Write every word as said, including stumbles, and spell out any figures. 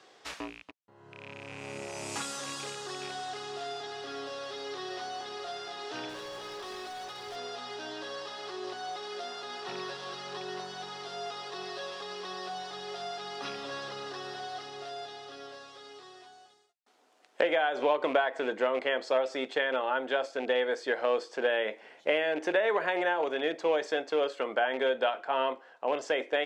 Hey guys, welcome back to the Drone Camps R C channel. I'm Justin Davis, your host today. And today we're hanging out with a new toy sent to us from Banggood dot com. I want to say thank